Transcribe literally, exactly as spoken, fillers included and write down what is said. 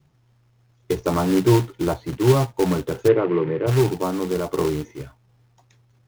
Esta magnitud la sitúa como el tercer aglomerado urbano de la provincia.